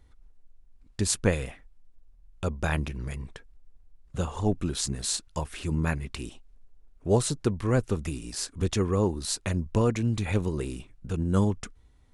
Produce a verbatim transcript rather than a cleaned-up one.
Despair, abandonment, the hopelessness of humanity. Was it the breath of these which arose and burdened heavily the note